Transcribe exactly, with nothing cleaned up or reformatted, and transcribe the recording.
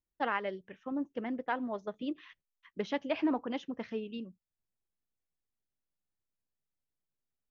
على البرفورمانس كمان بتاع الموظفين بشكل احنا ما كناش متخيلينه.